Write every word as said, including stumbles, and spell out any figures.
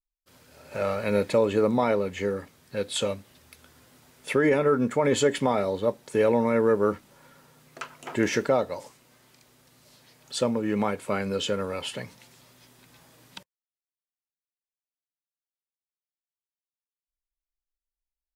uh, and it tells you the mileage here. It's uh, three hundred twenty-six miles up the Illinois River to Chicago. Some of you might find this interesting.